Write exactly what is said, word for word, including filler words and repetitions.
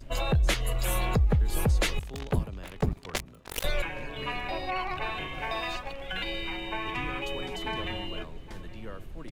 There's also a full automatic recording mode. The D R twenty-two W L and the D R forty